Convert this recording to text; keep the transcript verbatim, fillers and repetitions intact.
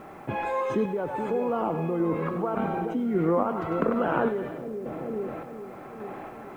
себя славную квартиру отправит.